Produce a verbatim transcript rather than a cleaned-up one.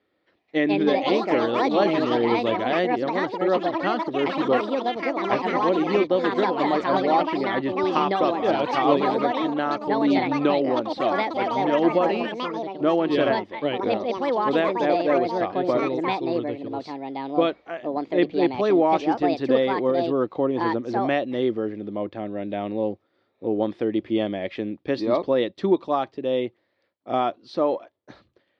And And the the Anchor, Anchor, the legendary, was like, I, I want to stir up some controversy, but I think what a heel double dribble. I'm like, I'm watching it, I just popped up. Yeah, it's like, I cannot believe no one saw it. Like, nobody, no one said anything. Right. They play Washington today. That was tough. The matinee version of the Motown Rundown. But they play Washington today, or as we're recording this, it's a matinee version of the Motown Rundown, a little, little one thirty p m action. Pistons play at two o'clock today. Uh, so...